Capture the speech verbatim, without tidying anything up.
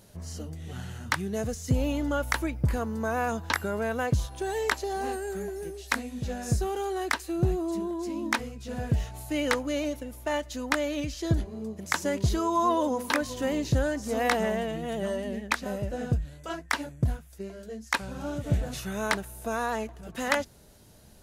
So wild. You never seen my freak come out, girl, like strangers, like sorta like two, like two teenagers, filled with infatuation Ooh. and sexual frustration. So yeah, each other, but kept our feelings covered up, trying to fight the passion.